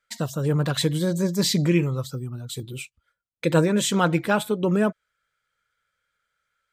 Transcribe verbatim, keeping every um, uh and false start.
αυτά τα δύο μεταξύ τους, δεν, δεν, δεν συγκρίνονται αυτά τα δύο μεταξύ τους. Και τα δύο είναι σημαντικά στον τομέα